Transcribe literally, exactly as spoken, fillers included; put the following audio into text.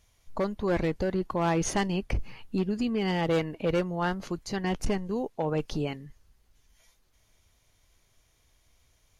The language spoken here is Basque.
Kontu erretorikoa izanik, irudimenaren eremuan funtzionatzen du hobekien.